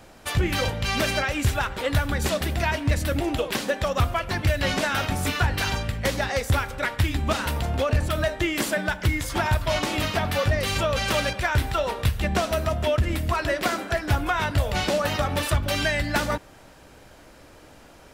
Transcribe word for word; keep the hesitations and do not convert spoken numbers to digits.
Nuestra isla es la más exótica en este mundo. De todas partes vienen a visitarla. Ella es atractiva, por eso le dicen la isla bonita. Por eso yo le canto que todos los boricuas levanten la mano. Hoy vamos a poner la